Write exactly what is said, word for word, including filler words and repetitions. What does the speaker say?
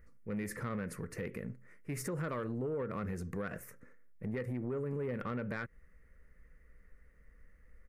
when these comments were taken. He still had our Lord on his breath, and yet he willingly and unabashed